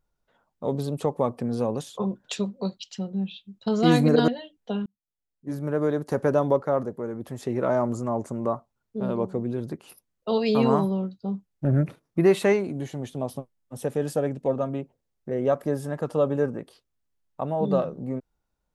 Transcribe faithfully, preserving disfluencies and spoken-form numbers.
O bizim çok vaktimizi alır. O çok vakit alır. Pazar günü İzmir'e alır da. İzmir'e böyle bir tepeden bakardık. Böyle bütün şehir ayağımızın altında e, Hmm. bakabilirdik. O iyi Ama olurdu. hı hı. Bir de şey düşünmüştüm aslında. Seferihisar'a gidip oradan bir e, yat gezisine katılabilirdik. Ama o da Hmm. gün